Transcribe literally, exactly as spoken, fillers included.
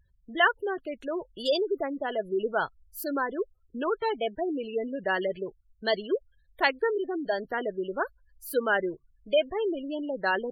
Black మార్కెట్లో ఏనుగు దంతాల విలువ సుమారు నూట డెబ్బై మిలియన్లు డాలర్లు మరియు ఖడ్గమృగం దంతాల విలువ సుమారు డెబ్బై మిలియన్ల డాలర్లు.